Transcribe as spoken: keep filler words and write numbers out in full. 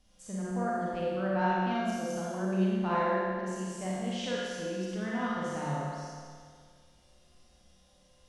It's in the Portland paper about a pencil somewhere being fired because he set in his shirt sleeves during office hours.